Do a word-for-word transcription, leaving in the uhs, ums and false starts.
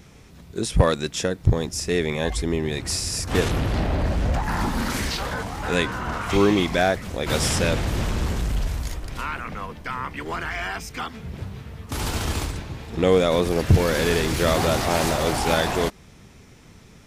This part, the checkpoint saving, actually made me like skip. It, like threw me back like a step. I don't know, Dom. You want to ask him? No, that wasn't a poor editing job that time. That was the actual.